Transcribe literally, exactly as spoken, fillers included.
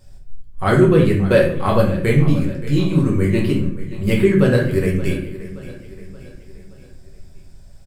அழுவ என்ப அவன் வெண்டீர் தீயுறு மெழுகின் நெகிழ்வனர் விரைந்தே.